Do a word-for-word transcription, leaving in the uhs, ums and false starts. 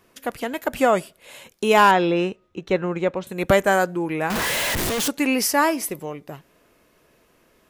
κάποια ναι, κάποια όχι. Η άλλη, η καινούργια, πώς την είπα, η ταραντούλα, πες ότι λυσάει στη βόλτα.